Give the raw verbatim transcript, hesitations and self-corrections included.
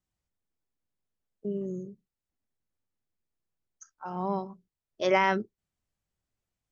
Ừ. Ồ, vậy là